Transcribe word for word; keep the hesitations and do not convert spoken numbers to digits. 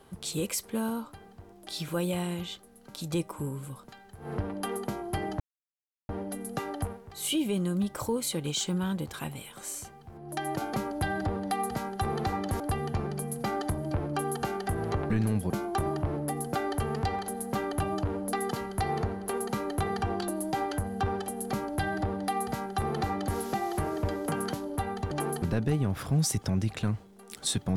qui explore, qui voyage, qui découvre. Suivez nos micros sur les chemins de traverse. Le nombre. D'abeilles en France est en déclin. Cependant,